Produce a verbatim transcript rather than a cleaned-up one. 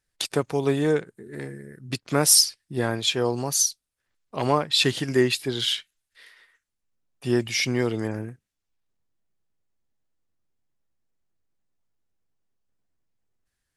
Kitap olayı e, bitmez yani şey olmaz ama şekil değiştirir diye düşünüyorum yani.